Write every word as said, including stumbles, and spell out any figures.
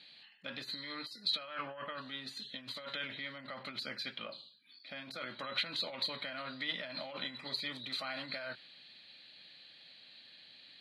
that is mules, sterile water beasts, infertile human couples, et cetera. Hence, reproduction also cannot be an all-inclusive defining character.